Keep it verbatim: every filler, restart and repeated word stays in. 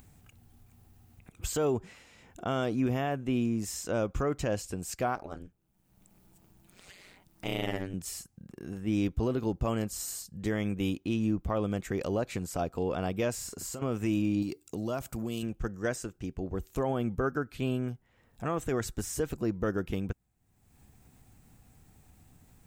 So uh, you had these uh, protests in Scotland, and the political opponents during the E U parliamentary election cycle, and I guess some of the left-wing progressive people were throwing Burger King, I don't know if they were specifically Burger King, but